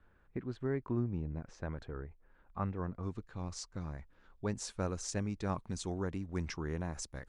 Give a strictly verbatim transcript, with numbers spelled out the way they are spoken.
It was very gloomy in that cemetery, under an overcast sky, whence fell a semi-darkness already wintry in aspect.